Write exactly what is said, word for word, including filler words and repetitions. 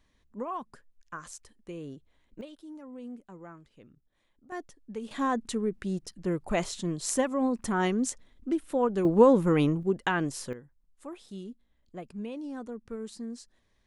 "Rock?" asked they, making a ring around him. But they had to repeat their question several times before the Wolverine would answer, for he, like many other persons,